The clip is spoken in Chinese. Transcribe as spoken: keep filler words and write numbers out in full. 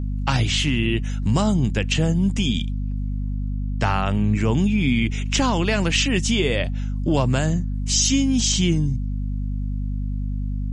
爱是梦的真谛。当荣誉照亮了世界，我们欣欣